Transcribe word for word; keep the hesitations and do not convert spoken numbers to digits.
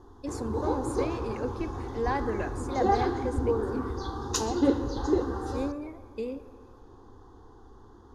Ils sont prononcés et occupent là de leurs syllabaires respectifs, entre, signe et